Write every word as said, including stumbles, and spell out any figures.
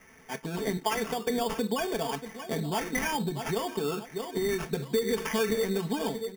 and find something else to blame it on. And right now, the Joker is the biggest target in the room.